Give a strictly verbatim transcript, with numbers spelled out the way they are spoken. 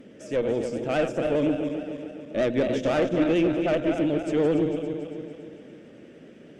sehr großen Teils davon. Wir bestreiten in Dringlichkeit diese Motion.